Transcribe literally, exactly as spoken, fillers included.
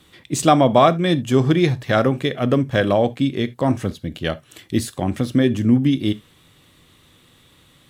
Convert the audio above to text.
इस्लामाबाद में जोहरी हथियारों के अदम फैलाव की एक कॉन्फ्रेंस में किया। इस कॉन्फ्रेंस में जनूबी